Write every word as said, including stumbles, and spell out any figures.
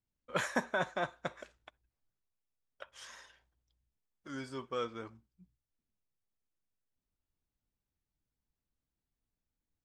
Eso pasa.